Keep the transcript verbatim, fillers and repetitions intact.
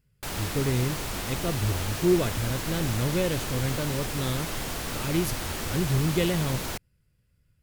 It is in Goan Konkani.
अलीकडेन एका भिरांकूळ वाठारांतल्या नव्या रॅस्टोरंटांत वतना काळीज हातांत घेवन गेलें हांव.